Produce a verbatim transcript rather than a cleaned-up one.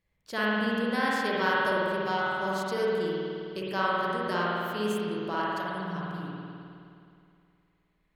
ꯆꯥꯟꯕꯤꯗꯨꯅ ꯁꯦꯕ ꯇꯧꯈꯤꯕ ꯍꯣꯁꯇꯦꯜꯒꯤ ꯑꯦꯀꯥꯎꯟꯠ ꯑꯗꯨꯗ ꯐꯤꯁ ꯂꯨꯄꯥ ꯆꯍꯨꯝ ꯍꯥꯞꯄꯤꯌꯨ꯫